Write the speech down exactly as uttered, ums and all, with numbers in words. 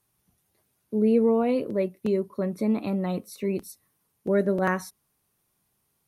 Leroy, Lakeview, Clinton and Ninth Streets were the last to be built.